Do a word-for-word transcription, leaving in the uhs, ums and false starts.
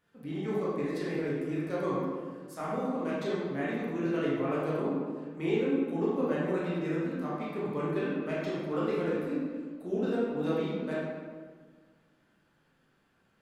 விநியோக பிரச்சனைகளை தீர்க்கவும், சமூக மற்றும் மலிவு வீடுகளை வழங்கவும், மேலும் குடும்ப வன்முறையில் இருந்து தப்பிக்கும் பெண்கள் மற்றும் குழந்தைகளுக்கு கூடுதல் உதவி